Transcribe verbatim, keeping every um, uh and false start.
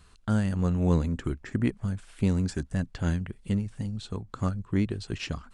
I am unwilling to attribute my feelings at that time to anything so concrete as a shock.